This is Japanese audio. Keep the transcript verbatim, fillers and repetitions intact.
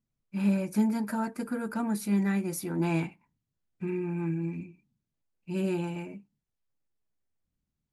えー、全然変わってくるかもしれないですよね。うーん。ええ